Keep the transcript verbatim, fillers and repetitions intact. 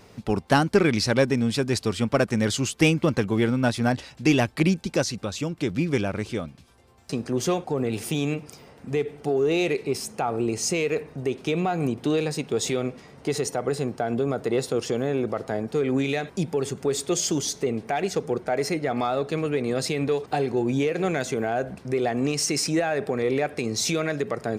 Importante realizar las denuncias de extorsión para tener sustento ante el gobierno nacional de la crítica situación que vive la región. Incluso con el fin de poder establecer de qué magnitud es la situación que se está presentando en materia de extorsión en el departamento del Huila y por supuesto sustentar y soportar ese llamado que hemos venido haciendo al gobierno nacional de la necesidad de ponerle atención al departamento.